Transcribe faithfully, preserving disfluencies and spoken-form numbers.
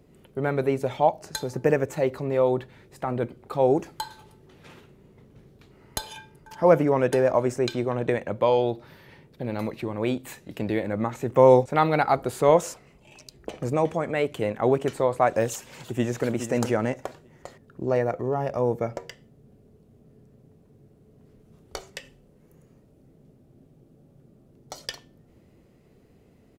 Remember, these are hot, so it's a bit of a take on the old standard cold. However you want to do it, obviously if you're going to do it in a bowl, depending on how much you want to eat, you can do it in a massive bowl. So now I'm going to add the sauce. There's no point making a wicked sauce like this if you're just going to be stingy on it. Lay that right over.